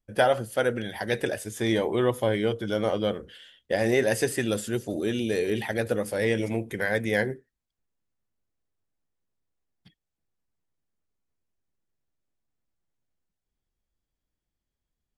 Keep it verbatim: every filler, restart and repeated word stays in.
تعرف الفرق بين الحاجات الأساسية وإيه الرفاهيات اللي أنا أقدر، يعني إيه الأساسي اللي أصرفه وإيه ال- إيه الحاجات الرفاهية اللي ممكن عادي يعني.